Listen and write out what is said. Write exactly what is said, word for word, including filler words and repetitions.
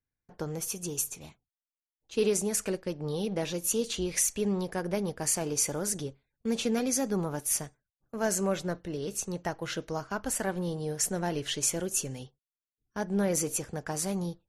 монотонности действия. Через несколько дней даже те, чьих спин никогда не касались розги, начинали задумываться. Возможно, плеть не так уж и плоха по сравнению с навалившейся рутиной. Одно из этих наказаний